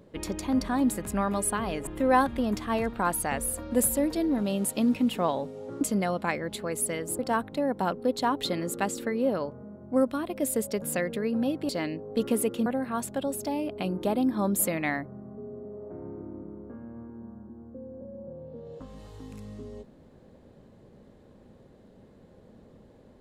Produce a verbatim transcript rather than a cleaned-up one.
to ten times its normal size. Throughout the entire process, the surgeon remains in control. To know about your choices, your doctor about which option is best for you. Robotic-assisted surgery may be because it can shorten hospital stay and getting home sooner.